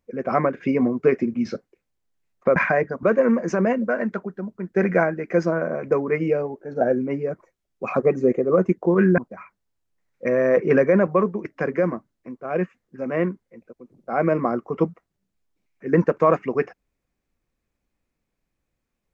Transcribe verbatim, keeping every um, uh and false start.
اللي اتعمل في منطقه الجيزه. فحاجه بدل ما زمان بقى انت كنت ممكن ترجع لكذا دوريه وكذا علميه وحاجات زي كده، دلوقتي كل متاح. آه الى جانب برضو الترجمه. انت عارف زمان انت كنت بتتعامل مع الكتب اللي انت بتعرف لغتها.